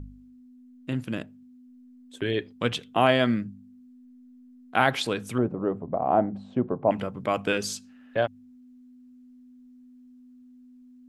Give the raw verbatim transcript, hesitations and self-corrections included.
Infinite. Sweet. Which I am actually through the roof about. I'm super pumped up about this. Yeah.